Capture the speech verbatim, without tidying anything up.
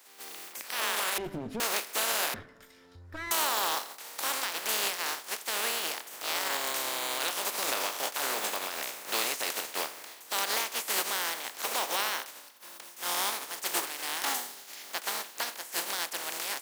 ถึงชื่อวิกเตอร์ก็ความหมายดีค่ะวิกตอรี่อ่ะแล้วเขาเป็นคนแบบว่าเขาอารมณ์ประมาณไหนโดยนิสัยส่วนตัวตอนแรกที่ซื้อมาเนี่ยเขาบอกว่าน้องมันจะดุหน่อยนะแต่ตั้งตั้งแต่ซื้อมาจนวันนี้